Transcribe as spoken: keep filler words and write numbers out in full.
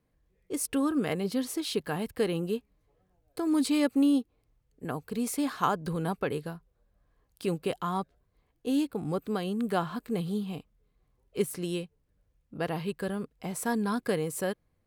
Store manager سے شکایت کریں گے تو مجھے اپنی نوکری سے ہاتھ دھونا پڑے گا کیونکہ آپ ایک مطمئن گاہک نہیں ہیں، اس لیے براہ کرم ایسا نہ کریں، سر۔